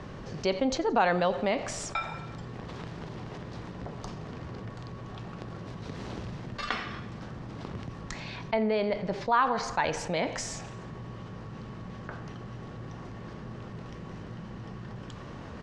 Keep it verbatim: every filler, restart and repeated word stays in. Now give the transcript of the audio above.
Dip into the buttermilk mix. And then the flour spice mix.